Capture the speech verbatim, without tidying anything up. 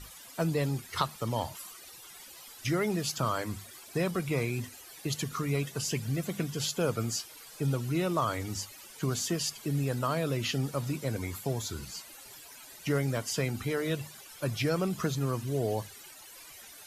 and then cut them off. During this time, their brigade is to create a significant disturbance in the rear lines to assist in the annihilation of the enemy forces. During that same period, a German prisoner of war